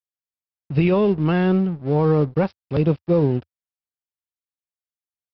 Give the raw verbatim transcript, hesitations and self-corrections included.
The old man wore a breastplate of gold.